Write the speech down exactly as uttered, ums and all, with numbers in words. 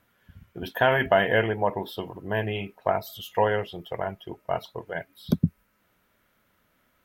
It was carried by early models of Romani-class destroyers and Taranto-class corvettes.